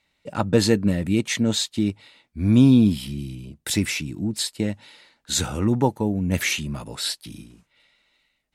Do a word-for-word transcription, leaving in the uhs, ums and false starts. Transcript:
a bezedné věčnosti míjí při vší úctě s hlubokou nevšímavostí.